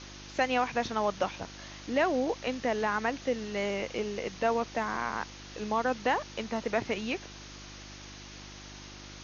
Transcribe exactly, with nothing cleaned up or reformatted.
ثانيه واحده عشان اوضح لك. لو انت اللي عملت الدواء بتاع المرض ده انت هتبقى فقير،